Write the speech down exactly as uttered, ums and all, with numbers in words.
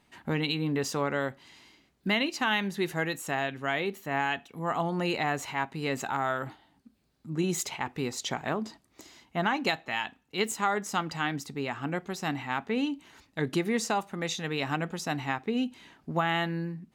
or an eating disorder, many times we've heard it said, right, that we're only as happy as our least happiest child. And I get that. It's hard sometimes to be one hundred percent happy or give yourself permission to be one hundred percent happy when